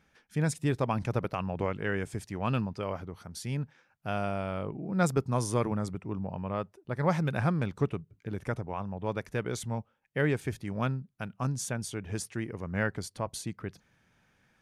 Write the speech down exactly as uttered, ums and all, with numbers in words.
في ناس كتير طبعا كتبت عن موضوع الاريا واحد وخمسين المنطقة واحد وخمسين، آه وناس بتنظر وناس بتقول مؤامرات، لكن واحد من أهم الكتب اللي اتكتبوا عن الموضوع ده كتاب اسمه Area واحد وخمسين An Uncensored History of America's Top Secret